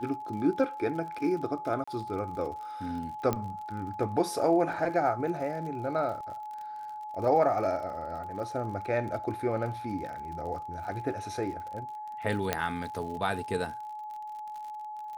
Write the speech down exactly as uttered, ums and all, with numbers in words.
له الكمبيوتر كانك ايه ضغطت على نفس الزرار ده. مم. طب طب بص، اول حاجه هعملها يعني ان انا ادور على يعني مثلا مكان اكل فيه وانام فيه، يعني دوت من الحاجات الاساسيه، فاهم؟ حلو يا عم. طب وبعد كده؟